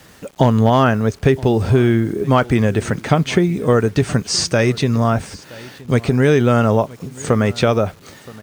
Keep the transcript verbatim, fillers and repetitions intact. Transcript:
online with people who might be in a different country or at a different stage in life. We can really learn a lot from each other.